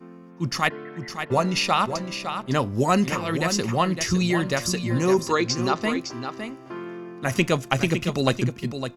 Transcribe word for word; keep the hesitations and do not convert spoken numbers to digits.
who tried who tried one shot, one shot, you know, one calorie yeah, deficit, one two-year deficit, no breaks, nothing, nothing. And I think of I think of people like the people like